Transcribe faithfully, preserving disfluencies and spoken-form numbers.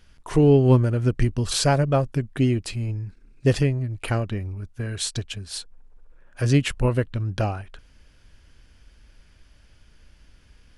Cruel women of the people sat about the guillotine, knitting and counting with their stitches, as each poor victim died.